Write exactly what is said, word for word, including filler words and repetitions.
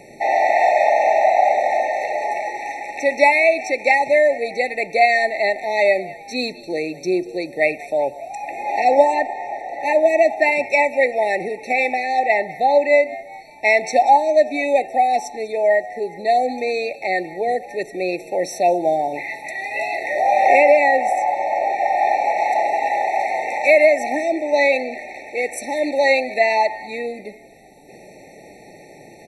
Today, together, we did it again, and I am deeply, deeply grateful. I want, I want to thank everyone who came out and voted, and to all of you across New York who've known me and worked with me for so long. It is, it is humbling, it's humbling that you'd